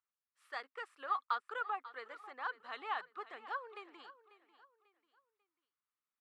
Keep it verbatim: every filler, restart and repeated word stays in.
సర్కస్లో Acrobat ప్రదర్శన భలే అద్భుతంగా ఉండింది.